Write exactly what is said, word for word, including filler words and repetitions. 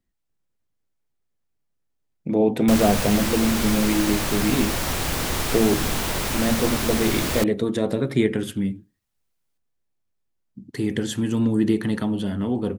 बहुत मजा आता है मतलब उनकी मूवीज देख के भी। तो मैं तो मतलब ए- पहले तो जाता था थिएटर्स में। थिएटर्स में जो मूवी देखने का मजा है ना वो घर